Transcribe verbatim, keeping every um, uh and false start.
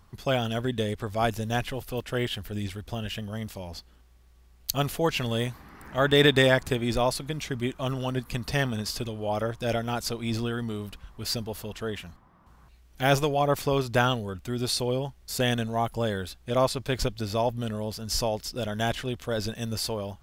play on every day provides a natural filtration for these replenishing rainfalls. Unfortunately, our day-to-day activities also contribute unwanted contaminants to the water that are not so easily removed with simple filtration. As the water flows downward through the soil, sand, and rock layers, it also picks up dissolved minerals and salts that are naturally present in the soil